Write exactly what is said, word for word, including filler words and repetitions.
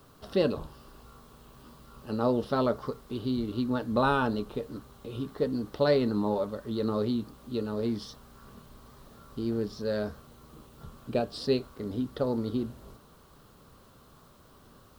fiddle. An old fellow, he he went blind. He couldn't he couldn't play no more. You know he you know he's he was uh, got sick, and he told me he'd